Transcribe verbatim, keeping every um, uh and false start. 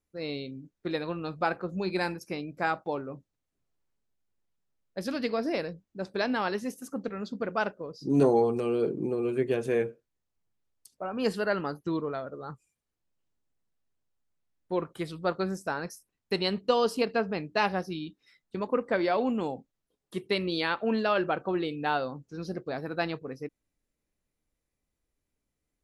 eh, peleando con unos barcos muy grandes que hay en cada polo. Eso lo llegó a hacer. Las peleas navales estas contra unos superbarcos. No, no, lo- no lo llegué a hacer. Para mí eso era lo más duro, la verdad. Porque esos barcos estaban, ex- tenían todas ciertas ventajas y yo me acuerdo que había uno que tenía un lado del barco blindado, entonces no se le podía hacer daño por ese.